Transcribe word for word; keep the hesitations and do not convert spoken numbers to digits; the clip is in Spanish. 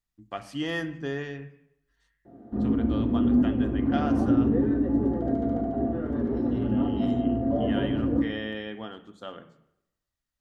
impacientes, sobre todo cuando están desde casa. Y, y hay unos que, bueno, tú sabes,